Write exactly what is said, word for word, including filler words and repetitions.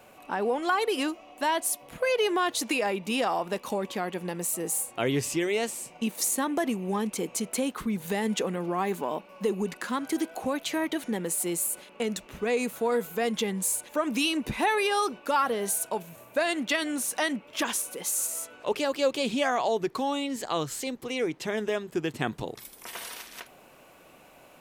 I won't lie to you, that's pretty much the idea of the Courtyard of Nemesis. Are you serious? If somebody wanted to take revenge on a rival, they would come to the Courtyard of Nemesis and pray for vengeance from the Imperial Goddess of Vengeance and Justice. Okay, okay, okay, here are all the coins. I'll simply return them to the temple.